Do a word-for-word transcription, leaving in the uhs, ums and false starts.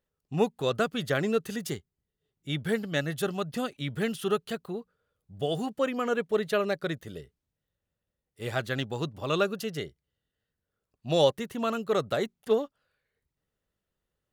ମୁଁ କଦାପି ଜାଣି ନଥିଲି ଯେ ଇଭେଣ୍ଟ ମ୍ୟାନେଜର ମଧ୍ୟ ଇଭେଣ୍ଟ ସୁରକ୍ଷାକୁ ବହୁ ପରିମାଣରେ ପରିଚାଳନା କରିଥିଲେ। ଏହା ଜାଣି ବହୁତ ଭଲ ଲାଗୁଛି ଯେ ମୋ ଅତିଥିମାନଙ୍କର ଦାୟିତ୍ୱ